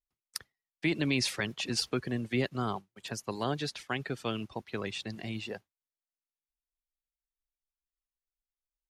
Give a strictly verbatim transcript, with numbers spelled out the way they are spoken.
Vietnamese French is spoken in Vietnam, which has the largest francophone population in Asia.